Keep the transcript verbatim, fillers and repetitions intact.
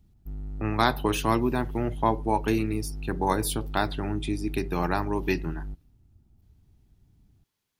اونقدر خوشحال بودم که اون خواب واقعی نیست که باعث شد قدر اون چیزی که دارم رو بدونم.